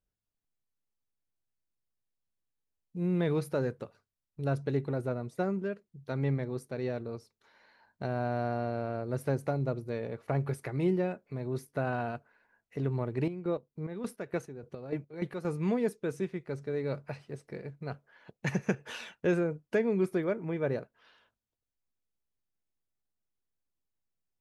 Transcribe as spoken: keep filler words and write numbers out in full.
Me gusta de todo. Las películas de Adam Sandler, también me gustaría los, ah, los stand-ups de Franco Escamilla, me gusta el humor gringo, me gusta casi de todo. Hay, hay cosas muy específicas que digo, ay, es que no. Es, tengo un gusto igual, muy variado.